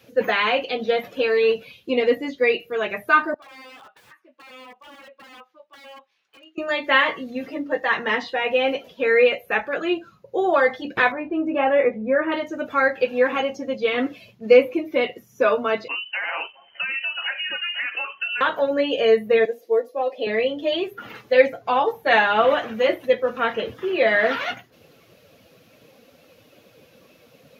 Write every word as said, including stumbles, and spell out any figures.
the bag and just carry, you know, this is great for like a soccer ball, a basketball, volleyball, football, anything like that. You can put that mesh bag in, carry it separately, or keep everything together. If you're headed to the park, if you're headed to the gym, this can fit so much. Not only is there the sports ball carrying case, there's also this zipper pocket here.